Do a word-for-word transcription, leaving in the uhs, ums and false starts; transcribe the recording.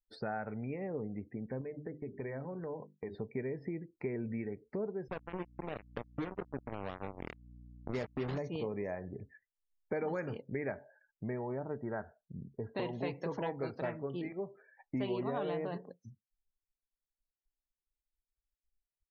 causar miedo, indistintamente que creas o no, eso quiere decir que el director de esa película está haciendo su trabajo bien. Y aquí es la Así historia, es. Ángel. Pero Así bueno, es. mira, me voy a retirar. Fue un Perfecto, gusto Franco, conversar tranquilo. contigo y voy Seguimos a hablando ver, después.